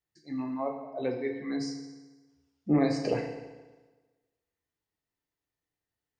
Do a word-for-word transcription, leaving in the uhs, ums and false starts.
en honor a las vírgenes nuestra.